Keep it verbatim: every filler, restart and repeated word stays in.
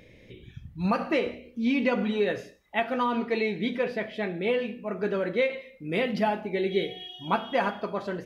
ಮತ್ತೆ E W S economically weaker section ಮೇಲ್ವರ್ಗದವರಿಗೆ ಮೇಲ್ಜಾತಿಗಳಿಗೆ ಮತ್ತೆ ಹತ್ತು ಪರ್ಸೆಂಟ್